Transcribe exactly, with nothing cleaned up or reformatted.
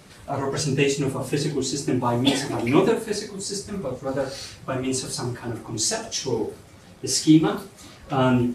a representation of a physical system by means of another physical system, but rather by means of some kind of conceptual schema. And